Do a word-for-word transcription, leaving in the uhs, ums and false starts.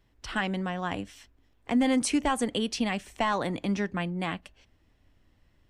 time in my life. And then in two thousand eighteen, I fell and injured my neck.